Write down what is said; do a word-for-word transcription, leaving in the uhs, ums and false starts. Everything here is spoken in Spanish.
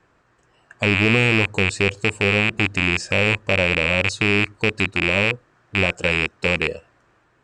Algunos de los conciertos fueron utilizados para grabar su disco titulado "La Trayectoria".